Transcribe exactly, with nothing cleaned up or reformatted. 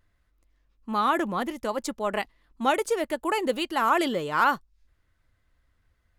மாடு மாதிரி துவச்சு போடுறேன், மடிச்சு வைக்க கூட இந்த வீட்ல ஆள் இல்லையா?